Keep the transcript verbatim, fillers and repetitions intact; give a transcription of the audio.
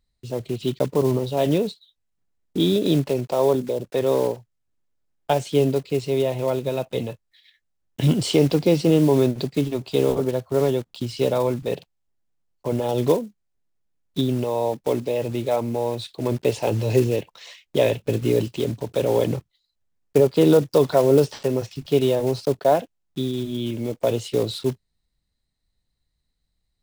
se sacrifica por unos años y intenta volver, pero haciendo que ese viaje valga la pena. Siento que si en el momento que yo quiero volver a Colombia, yo quisiera volver con algo y no volver, digamos, como empezando de cero y haber perdido el tiempo. Pero bueno, creo que lo tocamos los temas que queríamos tocar y me pareció súper